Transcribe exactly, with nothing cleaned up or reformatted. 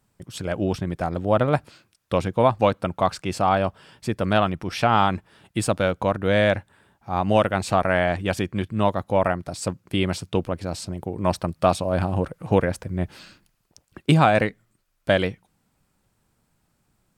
niin silleen uusi nimi tälle vuodelle. Tosi kova, voittanut kaksi kisaa jo. Sitten on Melanie Bouchan, Isabelle Corduer, uh, Morgan Charret ja sitten nyt Noga Korem tässä viimeisessä tuplakisassa niin kuin nostanut tasoa ihan hur- hurjasti. Niin ihan eri peli